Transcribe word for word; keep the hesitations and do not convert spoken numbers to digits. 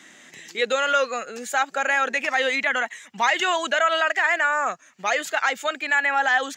ये दोनों लोग साफ कर रहे हैं और देखिए भाई ईटा डोरा भाई जो उधर वाला लड़का है ना भाई उसका आईफोन किनाने वाला है।